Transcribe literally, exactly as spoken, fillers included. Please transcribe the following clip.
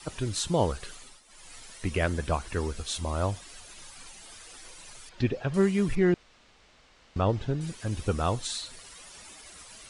"Captain Smollett," began the doctor with a smile, "did ever you hear Mountain and the Mouse?"